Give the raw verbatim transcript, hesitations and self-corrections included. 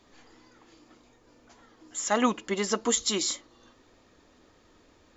салют перезапустись